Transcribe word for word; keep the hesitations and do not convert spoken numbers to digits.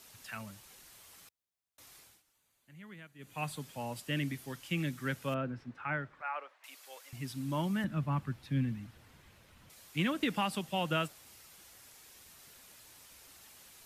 talent. And here we have the Apostle Paul standing before King Agrippa and this entire crowd of people in his moment of opportunity. You know what the Apostle Paul does?